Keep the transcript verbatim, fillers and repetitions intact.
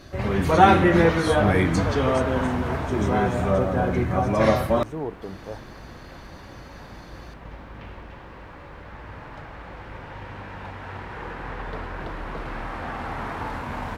But I've been everywhere. Jordan, Dubai, a lot of fun.